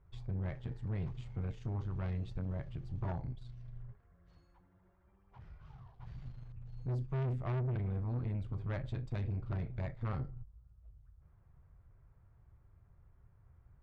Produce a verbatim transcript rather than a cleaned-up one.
than Ratchet's wrench, but a shorter range than Ratchet's bombs. This brief opening level ends with Ratchet taking Clank back home.